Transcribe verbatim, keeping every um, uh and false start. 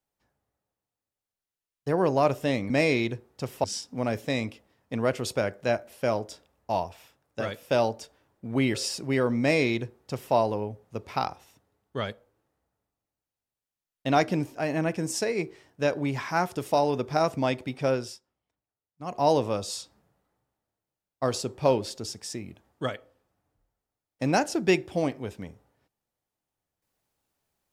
there were a lot of things made to f- when I think, in retrospect, that felt off. That right. felt weird. We are made to follow the path. Right. And I can and I can say that we have to follow the path, Mike, because not all of us are supposed to succeed. Right. And that's a big point with me.